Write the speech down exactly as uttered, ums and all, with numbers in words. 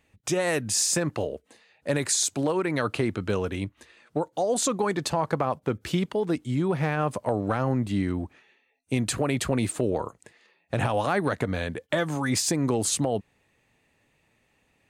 dead simple and exploding our capability. We're also going to talk about the people that you have around you in twenty twenty-four and how I recommend every single small